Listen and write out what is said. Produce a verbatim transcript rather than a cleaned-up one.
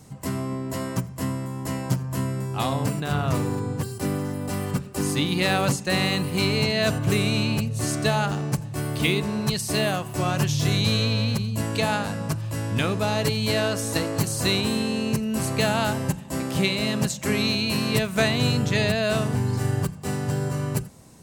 Oh no. See how I stand here, please stop kidding yourself. What has she got? Nobody else that you've seen's got the chemistry of angels.